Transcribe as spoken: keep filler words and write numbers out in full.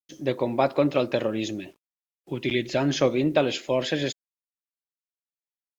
de combat contra el terrorisme, utilitzant sovint a les forces